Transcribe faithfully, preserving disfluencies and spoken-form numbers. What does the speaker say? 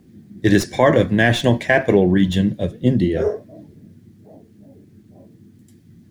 It is part of National Capital Region of India.